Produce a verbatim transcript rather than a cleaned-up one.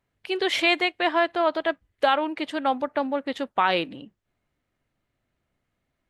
কিন্তু সে দেখবে হয়তো অতটা দারুণ কিছু নম্বর টম্বর কিছু পায়নি।